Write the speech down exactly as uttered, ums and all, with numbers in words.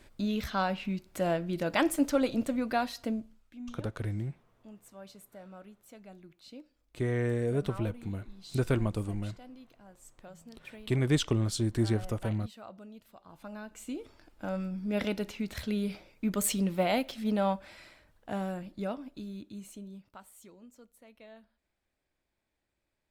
Ich habe heute wieder ganz einen tollen Interviewgast bei mir. Κατακρίνει. Und zwar ist es der Maurizio Gallucci. Και δεν το βλέπουμε. Δεν θέλουμε να το δούμε. Και είναι δύσκολο να συζητήσει αυτά τα θέματα. Wir reden heute ein bisschen über seinen Weg, wie er äh, ja, in, in seine Passion sozusagen